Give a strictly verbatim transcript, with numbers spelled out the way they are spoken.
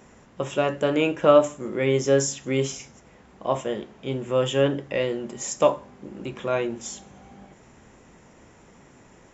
a flattening curve raises risks of an inversion and stock declines